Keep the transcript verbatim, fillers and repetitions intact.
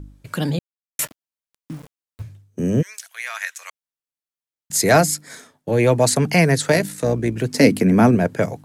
Ekonomi. Mm, och jag heter Mattias och jobbar som enhetschef för biblioteken i Malmö på